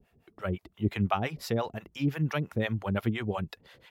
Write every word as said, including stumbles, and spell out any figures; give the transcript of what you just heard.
right, you can buy, sell, and even drink them whenever you want.